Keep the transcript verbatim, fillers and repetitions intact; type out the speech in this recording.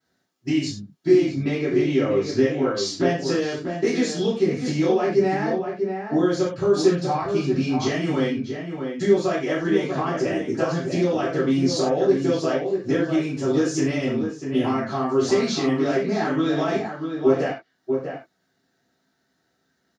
these big mega videos that were expensive. They just look and feel like an ad. Whereas a person talking, being genuine, feels like everyday content. It doesn't feel like they're being sold. It feels like they're getting to listen in on a conversation and be like, man, I really like what that, what that.